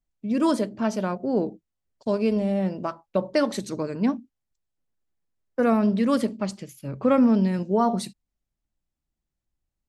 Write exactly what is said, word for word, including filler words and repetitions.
유로 잭팟이라고 거기는 막 몇백억씩 주거든요. 그런 유로 잭팟이 됐어요. 그러면은 뭐 하고 싶어?